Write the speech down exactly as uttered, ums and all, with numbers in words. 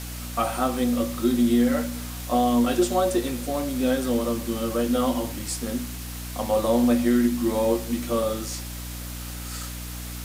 are having a good year. Um, I just wanted to inform you guys on what I'm doing right now. I'm listening. I'm allowing my hair to grow out because